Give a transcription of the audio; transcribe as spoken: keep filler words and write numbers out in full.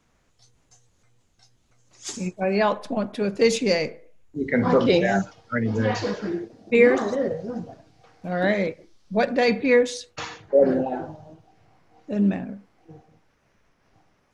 Anybody else want to officiate? You can put me down for any day. Pierce? All right. What day, Pierce? Doesn't matter.